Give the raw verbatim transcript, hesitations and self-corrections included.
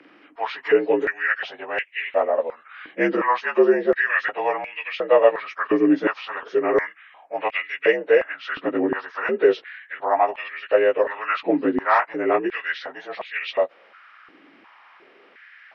por si quieren contribuir a que se lleve el galardón. Entre los cientos de iniciativas de todo el mundo presentadas, los expertos de UNICEF seleccionaron un total de veinte en seis categorías diferentes. El programa Educadores de Calle de Torrelodones competirá en el ámbito de servicios sociales.